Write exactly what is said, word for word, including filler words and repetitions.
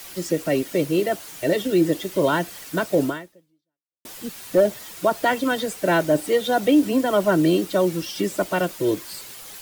José Faí Ferreira, ela é juíza titular na comarca de Itã. Boa tarde, magistrada. Seja bem-vinda novamente ao Justiça para Todos.